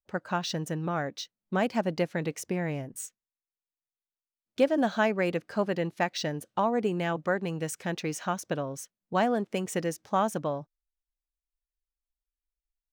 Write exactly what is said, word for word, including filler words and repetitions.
precautions in March, might have a different experience. Given the high rate of COVID infections already now burdening this country's hospitals, Weiland thinks it is plausible